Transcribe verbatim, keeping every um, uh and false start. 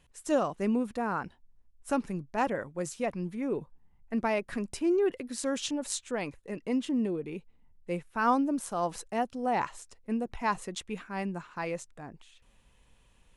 Still, they moved on. Something better was yet in view, and by a continued exertion of strength and ingenuity, they found themselves at last in the passage behind the highest bench.